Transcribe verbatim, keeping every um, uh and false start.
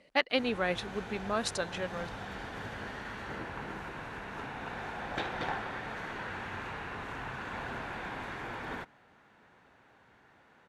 At any rate, it would be most ungenerous.